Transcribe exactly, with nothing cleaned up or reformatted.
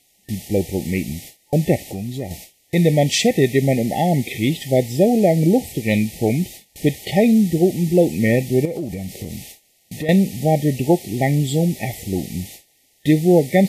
Die Blaupunktmieten. Und das ging so. In der Manschette, die man im Arm kriegt, wird so lang Luft reinpumpt, wird kein Dropen Blut mehr durch die Odern kommt. Dann war der Druck langsam erfloten. Der war ganz